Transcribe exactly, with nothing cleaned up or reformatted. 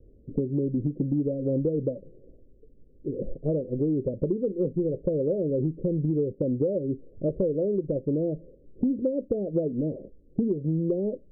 because maybe he can be that one day, but I don't agree with that. But even if you're going to play along, that he can be there someday, I'll play along with that for now. He's not that right now. He is not